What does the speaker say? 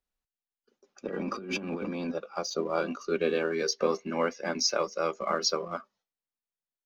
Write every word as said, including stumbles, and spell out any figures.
Their inclusion would mean that Azua included areas both north and south of Arzawa.